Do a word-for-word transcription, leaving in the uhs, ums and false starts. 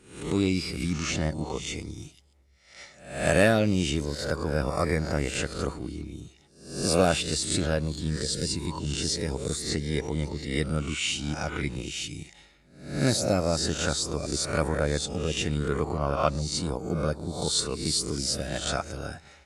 u jejich výbušné ukončení. Reálný život takového agenta je však trochu jiný. Zvláště s přihlédnutím ke specifikům českého prostředí je poněkud jednodušší a klidnější. Nestává se často, aby zpravodajec oblečený do dokonale padnoucího obleku kosl pistolí své nepřátele.